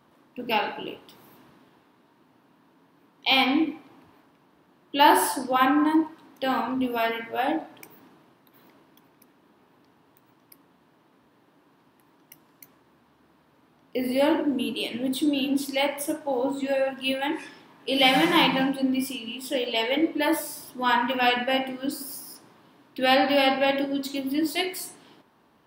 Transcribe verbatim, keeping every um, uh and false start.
to calculate. N plus one term divided by two. Is your median, which means, let's suppose you are given eleven items in the series. So eleven plus one divided by two is twelve divided by two, which gives you six.